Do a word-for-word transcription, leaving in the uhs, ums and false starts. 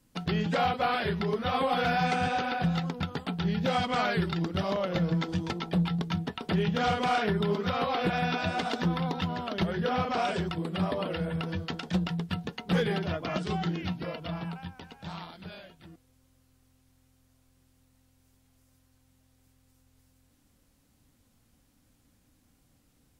ìjọba Èkó náwó rẹ̀ ìjọba Èkó náwó rẹ̀ o ìjọba Èkó náwó rẹ̀ ìjọba Èkó náwó rẹ̀ gbèrè dàgbàsókè ìjọba.